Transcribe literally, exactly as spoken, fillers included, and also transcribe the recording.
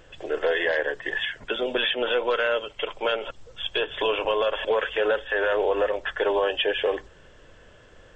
Bizim bilişimize göre Türkmen spes службалар, orkeler seven, onların fikri boyunca şol